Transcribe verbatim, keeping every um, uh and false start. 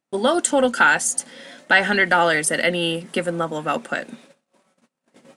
below total cost by one hundred dollars at any given level of output.